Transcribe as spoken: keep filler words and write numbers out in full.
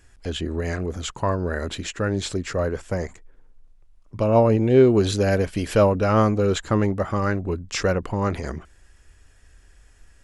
As he ran with his comrades, he strenuously tried to think. But all he knew was that if he fell down, those coming behind would tread upon him.